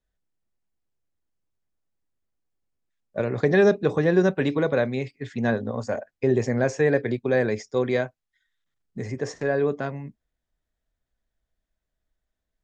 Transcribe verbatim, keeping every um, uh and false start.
Ahora, lo genial de, lo genial de una película para mí es el final, ¿no? O sea, el desenlace de la película, de la historia, necesita ser algo tan